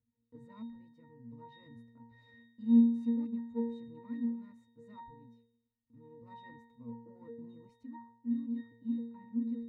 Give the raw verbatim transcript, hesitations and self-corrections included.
заповедям блаженства. И сегодня в фокусе внимания у нас заповедь блаженства о милостивых людях и о людях